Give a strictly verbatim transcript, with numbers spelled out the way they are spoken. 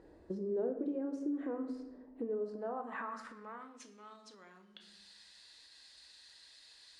There was nobody else in the house, and there was no other house for miles and miles around.